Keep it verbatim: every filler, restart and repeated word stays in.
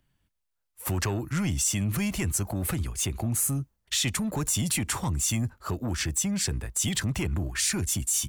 福州瑞芯微电子股份有限公司是中国极具创新和务实精神的集成电路设计企业。